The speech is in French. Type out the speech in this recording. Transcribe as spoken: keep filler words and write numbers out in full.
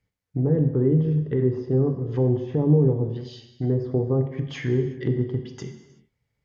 Maelbrigg et les siens vendent fièrement leur vie, mais sont vaincus, tués et décapités.